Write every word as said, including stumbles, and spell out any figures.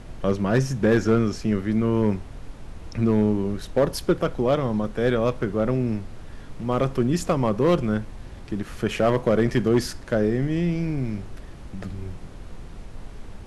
faz mais de dez anos, assim, eu vi no, no Esporte Espetacular uma matéria lá, pegaram um, um maratonista amador, né, que ele fechava quarenta e dois quilômetros em